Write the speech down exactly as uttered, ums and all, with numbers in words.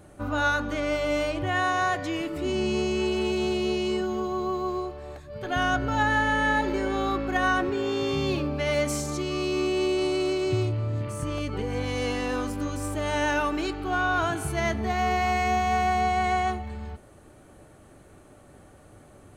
Vadeira de fio, trabalho pra me vestir. Se Deus do céu me conceder.